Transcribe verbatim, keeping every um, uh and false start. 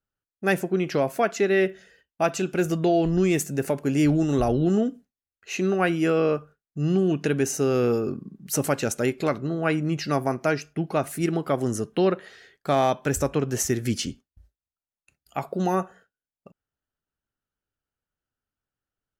N-ai făcut nicio afacere, acel preț de două nu este de fapt că îl iei unu la unu și nu ai, nu trebuie să, să faci asta. E clar, nu ai niciun avantaj tu ca firmă, ca vânzător, ca prestator de servicii. Acum,